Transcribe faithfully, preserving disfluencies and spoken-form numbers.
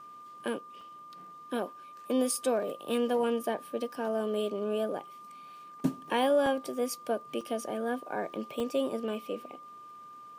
Um, oh, in the story, and the ones that Frida Kahlo made in real life. I loved this book because I love art, and painting is my favorite.